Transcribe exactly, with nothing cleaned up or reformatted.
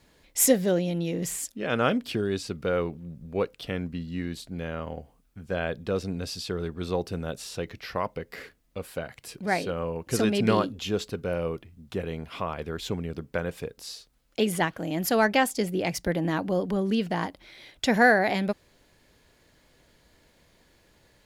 civilian use. Yeah, and I'm curious about what can be used now that doesn't necessarily result in that psychotropic effect. Right. So, because so it's maybe... not just about getting high. There are so many other benefits. Exactly. And so our guest is the expert in that. We'll we'll leave that to her. And